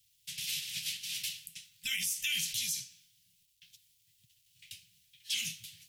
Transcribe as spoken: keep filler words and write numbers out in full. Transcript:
There he is. There he is. Jesus. Tony.